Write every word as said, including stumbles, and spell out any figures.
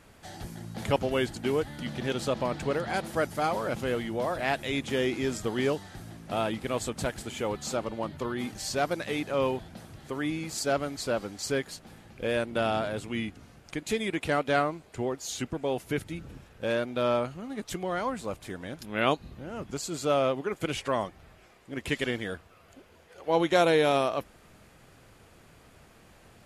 A couple ways to do it. You can hit us up on Twitter, at Fred Faour, F A O U R, at A J is the real. Uh, you can also text the show at seven one three, seven eight zero, three seven seven six. And uh, as we continue to count down towards Super Bowl fifty, and uh, I only got two more hours left here, man. Well, yeah, this is uh, we're going to finish strong. I'm going to kick it in here. Well, we got a, uh, a